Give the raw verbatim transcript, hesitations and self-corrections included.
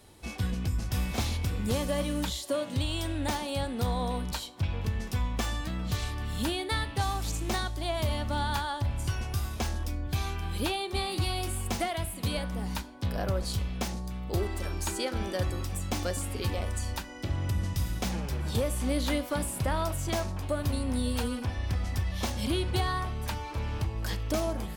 Не горюй, что длинная ночь, и на дождь наплевать. Время есть до рассвета. Короче, утром всем дадут пострелять. Если жив остался, помяни ребят, которых